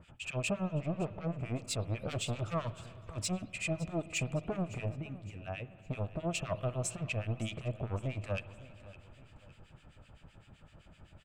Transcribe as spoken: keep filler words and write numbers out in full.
首相如果关于九月二十一号普京宣布局部动员令以来，有多少俄罗斯人离开国内的